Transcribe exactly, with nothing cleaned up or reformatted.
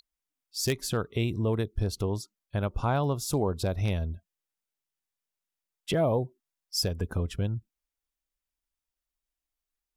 six or eight loaded pistols, and a pile of swords at hand. "Joe," said the coachman.